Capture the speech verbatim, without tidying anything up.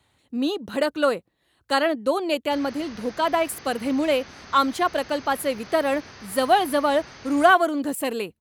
मी भडकलोय, कारण दोन नेत्यांमधील धोकादायक स्पर्धेमुळे आमच्या प्रकल्पाचे वितरण जवळजवळ रुळावरून घसरले.